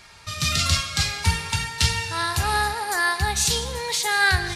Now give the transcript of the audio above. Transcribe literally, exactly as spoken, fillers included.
啊，心上